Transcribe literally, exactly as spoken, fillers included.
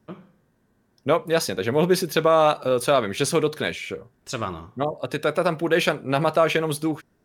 No jasně, takže mohl by si třeba, co já vím, že se ho dotkneš. Třeba no. No a ty tam půjdeš a namatáš jenom vzduch